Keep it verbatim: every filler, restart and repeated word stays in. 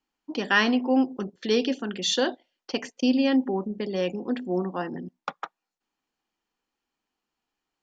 die Reinigung und Pflege von Geschirr, Textilien, Bodenbelägen und Wohnräumen.